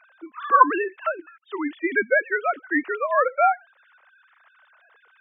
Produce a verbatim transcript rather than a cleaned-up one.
Prominent types, so we've seen adventures on creatures or artifacts.